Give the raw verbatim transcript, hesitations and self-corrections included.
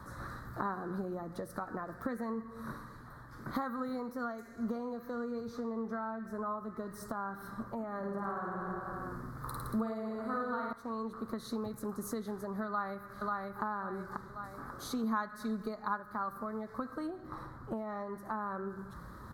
Um, he had just gotten out of prison, heavily into like gang affiliation and drugs and all the good stuff. And um, when her life changed because she made some decisions in her life, life um, she had to get out of California quickly. And um,